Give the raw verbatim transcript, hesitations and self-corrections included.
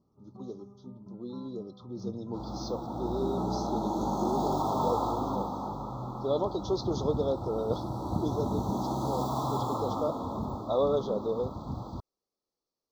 Du coup, il n'y avait plus de bruit, il y avait tous les animaux qui sortaient, le ciel était bleu, c'est vraiment quelque chose que je regrette, euh, les années de confinement, que je ne te cache pas. Ah ouais, ouais, j'ai adoré.